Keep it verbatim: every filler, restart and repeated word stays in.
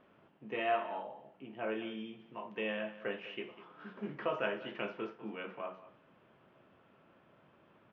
there or inherently not there friendship because I actually transfer school very fast